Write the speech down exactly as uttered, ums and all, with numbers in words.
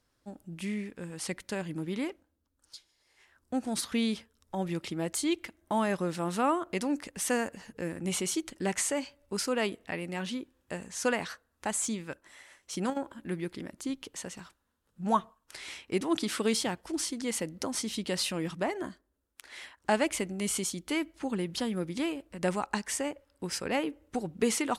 du euh, secteur immobilier. On construit en bioclimatique, en R E vingt vingt, et donc ça euh, nécessite l'accès au soleil, à l'énergie euh, solaire, passive. Sinon, le bioclimatique, ça sert moins. Et donc, il faut réussir à concilier cette densification urbaine avec cette nécessité pour les biens immobiliers d'avoir accès au soleil pour baisser leur